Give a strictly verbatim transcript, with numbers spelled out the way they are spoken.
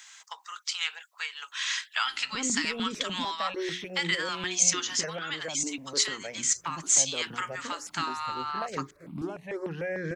un po' bruttine per quello. Però anche questa che è molto nuova è realizzata malissimo, cioè secondo me la distribuzione degli spazi è proprio fatta fatta